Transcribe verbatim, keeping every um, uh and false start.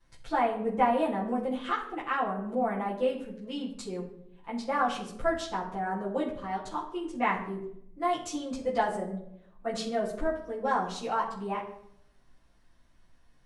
playing with Diana more than half an hour more than I gave her leave to, and now she's perched out there on the woodpile talking to Matthew, nineteen to the dozen, when she knows perfectly well she ought to be at